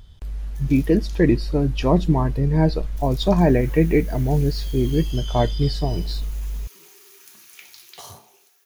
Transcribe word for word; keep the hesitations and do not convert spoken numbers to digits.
Beatles producer George Martin has also highlighted it among his favorite McCartney songs.